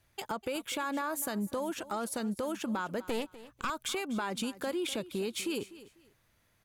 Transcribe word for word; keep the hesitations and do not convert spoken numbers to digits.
અપેક્ષાના સંતોષ અસંતોષ બાબતે આક્ષેપબાજી કરી શકીએ છીએ.